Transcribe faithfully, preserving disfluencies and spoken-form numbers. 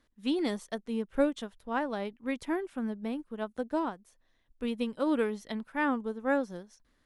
Venus, at the approach of twilight, returned from the banquet of the gods, breathing odors and crowned with roses.